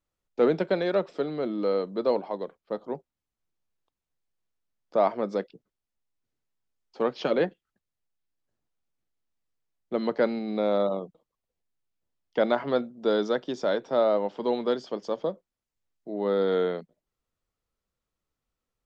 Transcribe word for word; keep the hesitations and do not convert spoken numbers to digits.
طب انت كان ايه رايك في فيلم البيضة والحجر، فاكره؟ بتاع احمد زكي. اتفرجتش عليه؟ لما كان كان احمد زكي ساعتها المفروض هو مدرس فلسفه و...